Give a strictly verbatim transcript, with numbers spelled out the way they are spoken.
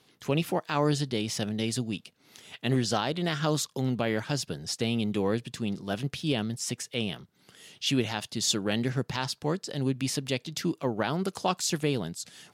twenty-four hours a day, seven days a week, and reside in a house owned by her husband, staying indoors between eleven p.m. and six a.m. She would have to surrender her passports and would be subjected to around-the-clock surveillance